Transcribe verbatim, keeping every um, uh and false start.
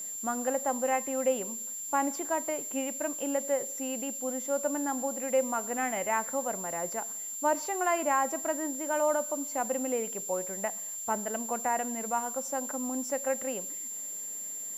മംഗലത്തമ്പുരാട്ടിയുടെയും പനച്ചിക്കാട്ട് കിഴിപ്രം ഇല്ലത്ത് C D Purushothaman നമ്പൂതിരിയുടെ മകനാണ് രാഘവവർമ്മ രാജ. വർഷങ്ങളായി രാജപ്രതിനിധികളോടൊപ്പം ശബരിമലയിലേക്ക് പോയിട്ടുണ്ട്. പന്തളം കൊട്ടാരം നിർവാഹക സംഘം മുൻ സെക്രട്ടറിയും